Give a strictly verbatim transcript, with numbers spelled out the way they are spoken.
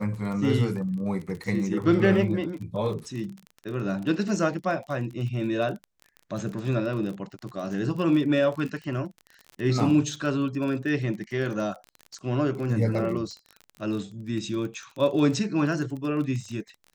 entrenando sí. eso desde muy pequeño. Sí, sí. Yo pues, mi, mi, mi, sí, es verdad. Yo antes pensaba que pa, pa, en general, para ser profesional de algún deporte tocaba hacer eso, pero me, me he dado cuenta que no. He visto no. muchos casos últimamente de gente que de verdad es como no, yo comencé a entrenar a los, a los dieciocho, o, o en sí comencé a hacer fútbol a los diecisiete.